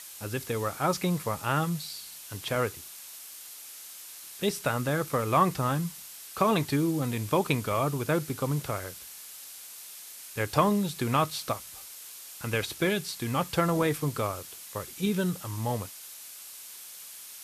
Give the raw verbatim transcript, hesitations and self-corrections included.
as if they were asking for alms and charity. They stand there for a long time, calling to and invoking God without becoming tired. Their tongues do not stop, and their spirits do not turn away from God for even a moment.